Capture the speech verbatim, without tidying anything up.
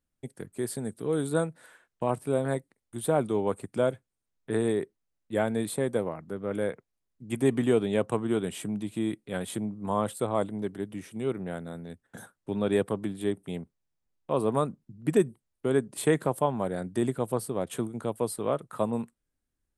Kesinlikle, kesinlikle. O yüzden partilemek güzeldi o vakitler. Ee, Yani şey de vardı böyle gidebiliyordun, yapabiliyordun. Şimdiki yani şimdi maaşlı halimde bile düşünüyorum yani hani bunları yapabilecek miyim? O zaman bir de böyle şey kafam var yani deli kafası var, çılgın kafası var. Kanın